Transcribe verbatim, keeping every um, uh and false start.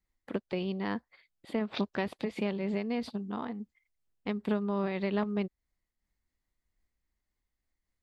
proteína se enfoca especiales en eso, ¿no? En, en promover el aumento.